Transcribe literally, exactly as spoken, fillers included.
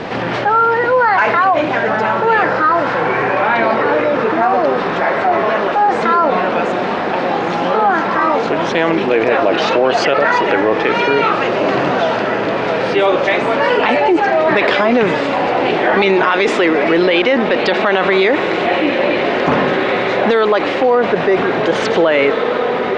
See how many, they had like four setups that they rotate through? See all the penguins? I think they kind of, I mean, obviously related, but different every year. There are like four of the big displays